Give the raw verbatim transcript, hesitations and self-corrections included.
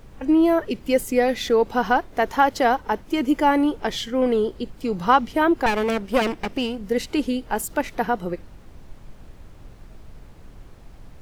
Cornea इत्यस्य शोफः तथा च अत्यधिकानि अश्रूणि इत्युभाभ्यां कारणाभ्याम् अपि दृष्टिः अस्पष्टः भवेत्।